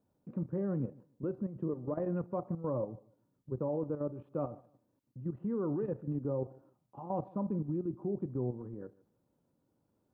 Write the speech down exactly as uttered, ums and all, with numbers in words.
comparing it, listening to it right in a fucking row with all of their other stuff, you hear a riff and you go, oh, something really cool could go over here.